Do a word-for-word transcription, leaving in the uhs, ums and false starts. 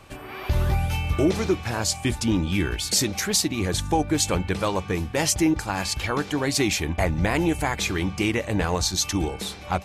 Over the past fifteen years, Centricity has focused on developing best-in-class characterization and manufacturing data analysis tools. A